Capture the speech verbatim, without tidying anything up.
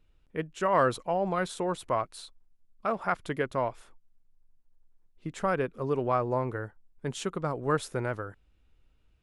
It jars all my sore spots. I'll have to get off. He tried it a little while longer, and shook about worse than ever.